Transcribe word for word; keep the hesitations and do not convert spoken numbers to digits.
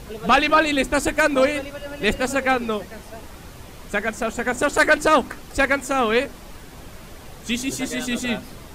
Vale, vale, le está sacando, eh. Vale, vale, vale, le está sacando. Se ha cansado, se ha cansado, se ha cansado. Se ha cansado, eh. Sí, sí, sí, sí, sí, sí.